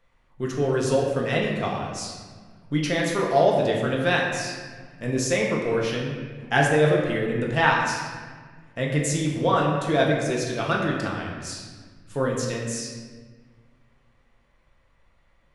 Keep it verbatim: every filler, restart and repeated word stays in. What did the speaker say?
which will result from any cause, we transfer all the different events in the same proportion as they have appeared in the past, and conceive one to have existed a hundred times. For instance,